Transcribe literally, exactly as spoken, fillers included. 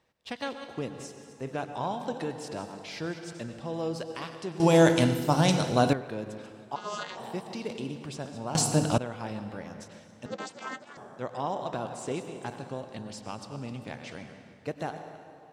Check out Quince. They've got all the good stuff, shirts and polos, activewear, and fine leather goods, all fifty to eighty percent less than other high-end brands. And they're all about safe, ethical, and responsible manufacturing. Get that